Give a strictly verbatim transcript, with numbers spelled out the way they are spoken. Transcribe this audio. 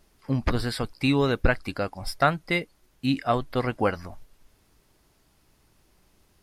Un proceso activo de práctica constante y autorrecuerdo.